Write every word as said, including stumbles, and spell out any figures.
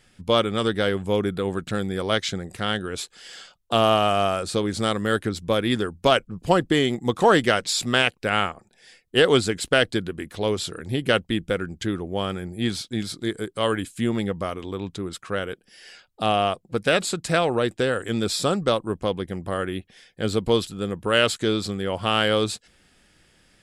Butt, another guy who voted to overturn the election in Congress. Uh, so he's not America's butt either. But the point being, McCrory got smacked down. It was expected to be closer, and he got beat better than two to one, and he's he's already fuming about it a little to his credit. Uh, but that's a tell right there in the Sun Belt Republican Party as opposed to the Nebraskas and the Ohios.